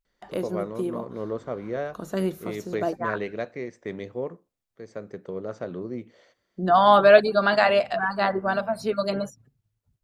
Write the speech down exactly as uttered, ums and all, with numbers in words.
Tu Es papá no, no, motivo, no lo sabía, cosa che eh, forse pues me sbaglia. alegra que esté mejor, pues ante todo la salud y, No, però dico magari magari quando facevo che ne so